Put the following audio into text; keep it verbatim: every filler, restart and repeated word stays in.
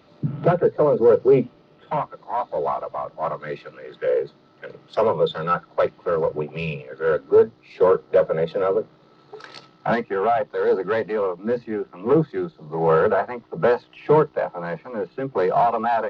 Doctor Killingsworth, we talk an awful lot about automation these days, and some of us are not quite clear what we mean. Is there a good, short definition of it? I think you're right. There is a great deal of misuse and loose use of the word. I think the best short definition is simply automatic